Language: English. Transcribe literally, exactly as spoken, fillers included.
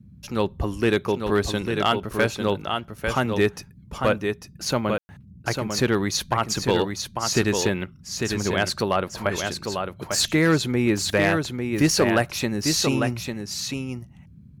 political person, political non-professional, person, non-professional pundit, pundit, someone I someone consider responsible, I consider responsible citizen, citizen, someone who asks a lot of questions. Ask a lot of questions. What scares me is scares that me is this that election is this seen, election is seen